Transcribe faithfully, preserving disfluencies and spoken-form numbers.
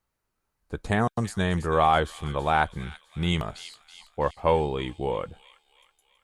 The town's name derives from the Latin "nemus", or holy wood.